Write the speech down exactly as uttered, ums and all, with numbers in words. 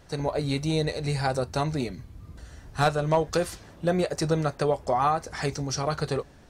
المؤيدين لهذا التنظيم. هذا الموقف لم يأتي ضمن التوقعات، حيث مشاركة